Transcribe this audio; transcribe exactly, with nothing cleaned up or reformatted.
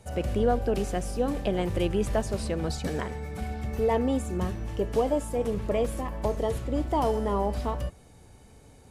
respectiva autorización en la entrevista socioemocional, la misma que puede ser impresa o transcrita a una hoja